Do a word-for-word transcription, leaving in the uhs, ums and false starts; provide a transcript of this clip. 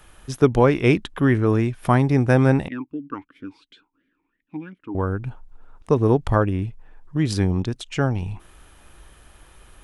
As the boy ate greedily, finding them an ample breakfast, and afterward the little party resumed its journey.